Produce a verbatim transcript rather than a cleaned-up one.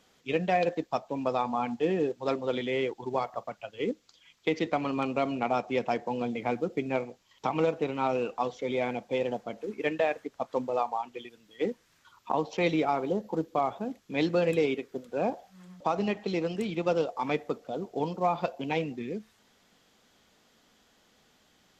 இரண்டாயிரத்தி பத்தொன்பதாம் ஆண்டு முதல் முதலிலே உருவாக்கப்பட்டது. தேசிய தமிழ் மன்றம் நடாத்திய தைப்பொங்கல் நிகழ்வு பின்னர் தமிழர் திருநாள் ஆஸ்திரேலியா என பெயரிடப்பட்டு இரண்டாயிரத்தி பத்தொன்பதாம் ஆண்டிலிருந்து ஆஸ்திரேலியாவிலே குறிப்பாக மெல்பர்னிலே இருக்கின்ற பதினெட்டில் இருந்து இருபது அமைப்புகள் ஒன்றாக இணைந்து